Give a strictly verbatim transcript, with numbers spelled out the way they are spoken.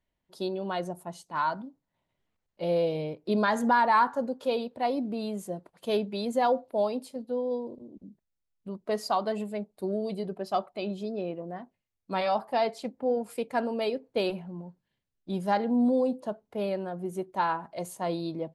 pouquinho mais afastado, é, e mais barata do que ir para Ibiza, porque Ibiza é o point do, do pessoal da juventude, do pessoal que tem dinheiro, né? Maiorca é tipo, fica no meio termo. E vale muito a pena visitar essa ilha,